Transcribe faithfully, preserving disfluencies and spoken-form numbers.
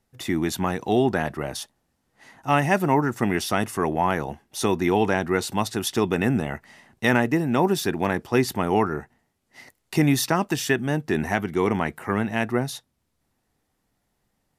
to is my old address. I haven't ordered from your site for a while, so the old address must have still been in there, and I didn't notice it when I placed my order. Can you stop the shipment and have it go to my current address?